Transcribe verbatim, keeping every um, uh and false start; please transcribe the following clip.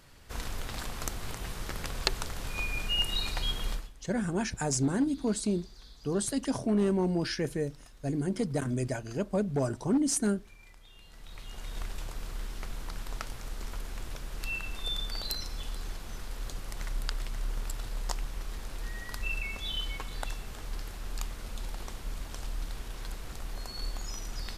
چرا همش از من میپرسین؟ درسته که خونه ما مشرفه، ولی من که دم به دقیقه پای بالکن نیستم.